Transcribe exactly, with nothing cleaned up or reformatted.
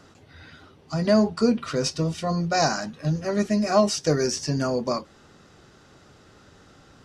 I know good crystal from bad, and everything else there is to know about